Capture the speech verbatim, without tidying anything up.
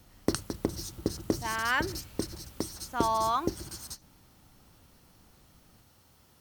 สาม สอง